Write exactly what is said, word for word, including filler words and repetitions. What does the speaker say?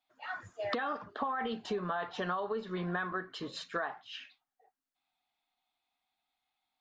Don't party too much and always remember to stretch.